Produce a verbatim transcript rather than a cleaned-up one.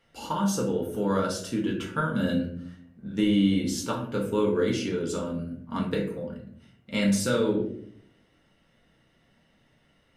possible for us to determine the stock to flow ratios on, on Bitcoin. And so